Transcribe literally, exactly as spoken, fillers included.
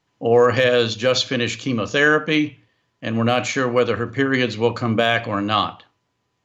or has just finished chemotherapy, and we're not sure whether her periods will come back or not.